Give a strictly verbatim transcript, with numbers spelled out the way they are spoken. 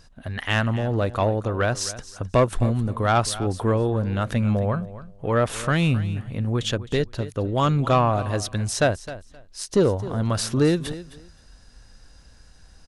an animal like all the rest, above whom the grass will grow and nothing more? Or a frame in which a bit of the one God has been set? Still I must live